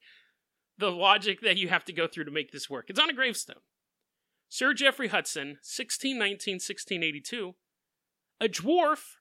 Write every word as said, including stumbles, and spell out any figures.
the logic that you have to go through to make this work. It's on a gravestone. Sir Geoffrey Hudson, sixteen nineteen to sixteen eighty-two, a dwarf